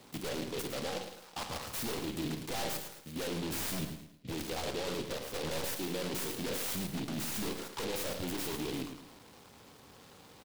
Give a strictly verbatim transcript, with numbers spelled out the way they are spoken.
Il y a évidemment, à partir de deux mille quatre, il y a une aussi des ardeurs de performance et même ce qui a suivi des blessures commence à peser sur les risques.